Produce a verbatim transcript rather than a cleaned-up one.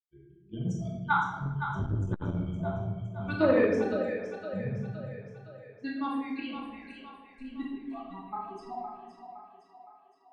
Man får ju veta hur man faktiskt har.